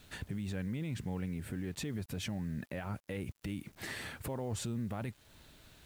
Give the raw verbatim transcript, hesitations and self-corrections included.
Det viser en meningsmåling ifølge tv-stationen R A D. For et år siden var det